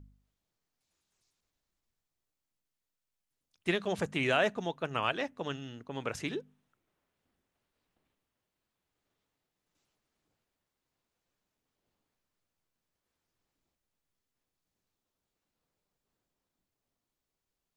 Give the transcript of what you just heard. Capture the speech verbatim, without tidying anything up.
¿Tienen como festividades, como carnavales, como en, como en Brasil?